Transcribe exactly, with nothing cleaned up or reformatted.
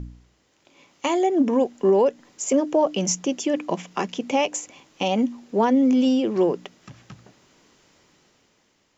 Allanbrooke Road, Singapore Institute of Architects and Wan Lee Road.